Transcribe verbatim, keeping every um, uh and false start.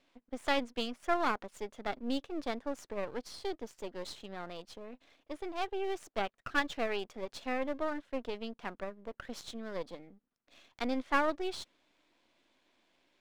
Besides being so opposite to that meek and gentle spirit which should distinguish female nature, is in every respect contrary to the charitable and forgiving temper of the Christian religion, and infallibly